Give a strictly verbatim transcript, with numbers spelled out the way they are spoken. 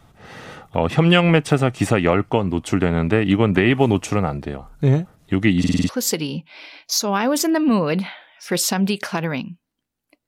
어, 협력 매체사 기사 열 건 노출되는데 이건 네이버 노출은 안 돼요. 예? 이게 이... Simplicity. So I was in the mood for some decluttering.